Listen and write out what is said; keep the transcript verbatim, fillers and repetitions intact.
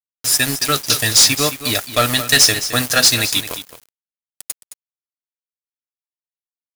centro defensivo y actualmente se encuentra sin equipo.